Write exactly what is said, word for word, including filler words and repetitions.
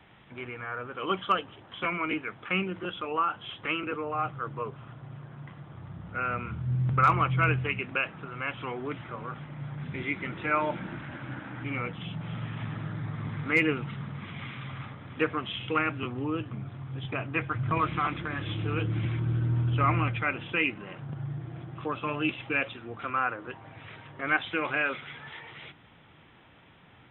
getting out of it. It looks like someone either painted this a lot, stained it a lot, or both. Um, but I'm going to try to take it back to the natural wood color. As you can tell, you know, it's made of different slabs of wood. It's got different color contrasts to it. So I'm going to try to save that. Of course, all these scratches will come out of it. And I still have